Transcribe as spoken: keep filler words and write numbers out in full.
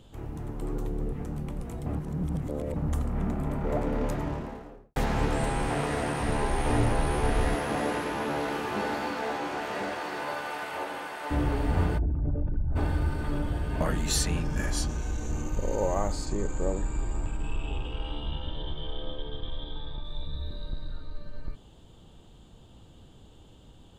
Are you seeing this? Oh, I see it, brother.